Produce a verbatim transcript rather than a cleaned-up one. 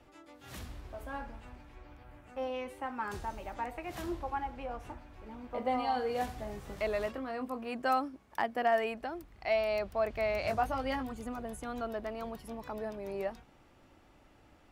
¿Pasa algo? Eh, Samantha, mira, parece que estás un poco nerviosa. Un poco... He tenido días tensos. El electro me dio un poquito alteradito eh, porque he pasado días de muchísima tensión donde he tenido muchísimos cambios en mi vida.